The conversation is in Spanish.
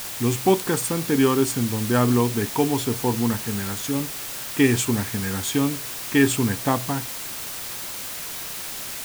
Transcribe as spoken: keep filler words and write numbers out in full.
los podcasts anteriores en donde hablo de cómo se forma una generación, qué es una generación, qué es una etapa,